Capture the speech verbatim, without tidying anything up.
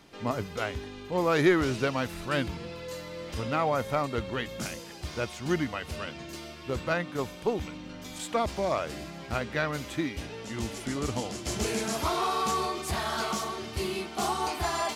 My bank. All I hear is they're my friend. But now I found a great bank that's really my friend. The Bank of Pullman. Stop by. I guarantee you'll feel at home. We're hometown people that